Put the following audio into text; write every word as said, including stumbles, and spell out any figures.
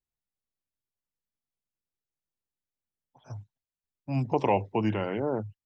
Un po' troppo direi, eh.